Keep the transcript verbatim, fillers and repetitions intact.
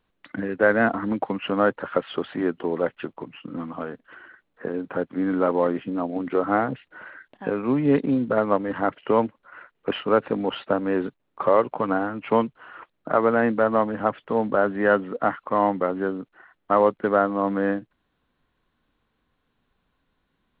در همین کمیسیون‌های تخصصی دولت که کمیسیون‌های تدوین لوایحی نام اونجا هست، روی این برنامه هفتم به صورت مستمر کار کنن، چون اولا این برنامه هفتم بعضی از احکام، بعضی از مواد برنامه